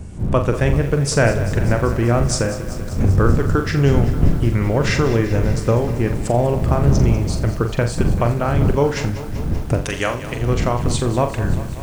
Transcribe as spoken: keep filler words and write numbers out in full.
But the thing had been said and could never be unsaid, and Bertha Kircher knew, even more surely than as though he had fallen upon his knees and protested undying devotion, that the young English officer loved her,